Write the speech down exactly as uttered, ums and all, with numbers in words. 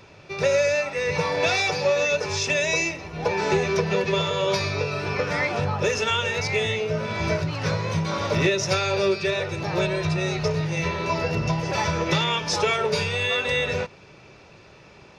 Hey, that was a shame. Didn't know my plays an honest game. Yes, high-low jack and winner takes the hand. Mom started winning.